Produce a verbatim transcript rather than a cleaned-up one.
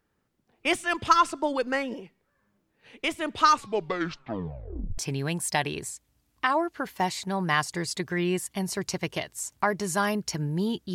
It's impossible with man. It's impossible based on continuing studies. Our professional master's degrees and certificates are designed to meet